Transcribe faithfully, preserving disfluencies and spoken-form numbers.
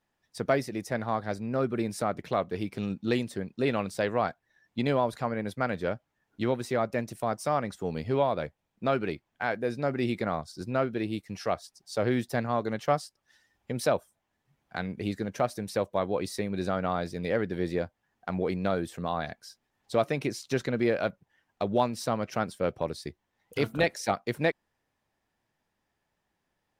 So basically, Ten Hag has nobody inside the club that he can lean to and lean on and say, right, you knew I was coming in as manager. You obviously identified signings for me. Who are they? Nobody. Uh, there's nobody he can ask. There's nobody he can trust. So who's Ten Hag going to trust? Himself. And he's going to trust himself by what he's seen with his own eyes in the Eredivisie and what he knows from Ajax. So I think it's just going to be a, a, a one summer transfer policy. If okay. next if next